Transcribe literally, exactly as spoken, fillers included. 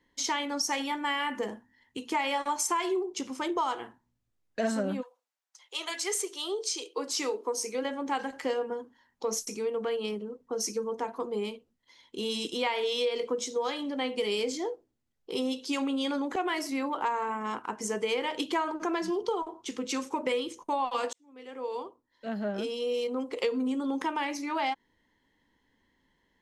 deixar e não saía nada. E que aí ela saiu, tipo, foi embora. Aham. Sumiu. E no dia seguinte, o tio conseguiu levantar da cama, conseguiu ir no banheiro, conseguiu voltar a comer. E, e aí ele continuou indo na igreja e que o menino nunca mais viu a, a pisadeira e que ela nunca mais voltou. Tipo, o tio ficou bem, ficou ótimo, melhorou. Aham. E nunca, o menino nunca mais viu ela.